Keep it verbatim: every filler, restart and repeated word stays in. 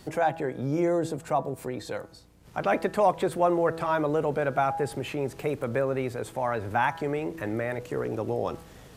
Contractor years of trouble-free service. I'd like to talk just one more time a little bit about this machine's capabilities as far as vacuuming and manicuring the lawn.